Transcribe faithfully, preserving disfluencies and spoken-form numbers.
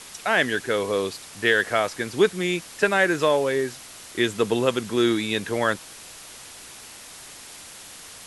I am your co-host, Derek Hoskins. With me tonight, as always, is the beloved glue, Ian Torrance.